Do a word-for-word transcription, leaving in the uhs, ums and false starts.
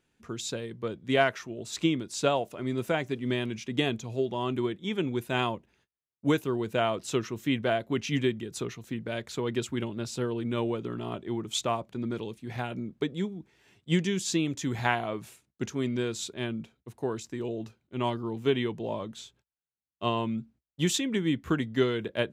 per se, but the actual scheme itself. I mean, the fact that you managed, again, to hold on to it, even without, with or without social feedback, which you did get social feedback, so I guess we don't necessarily know whether or not it would have stopped in the middle if you hadn't. But you, you do seem to have, between this and, of course, the old inaugural video blogs, um, you seem to be pretty good at